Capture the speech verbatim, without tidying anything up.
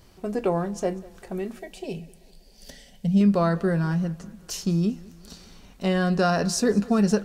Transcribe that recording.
opened the door and said, "Come in for tea." And he and Barbara and I had tea. And uh, at a certain point I said,